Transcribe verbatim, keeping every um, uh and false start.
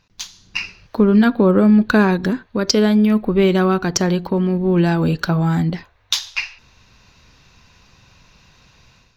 Ku lunaku olw'omukaaga watera nnyo okubeerawo akatale k'omubuulaawo e Kawanda.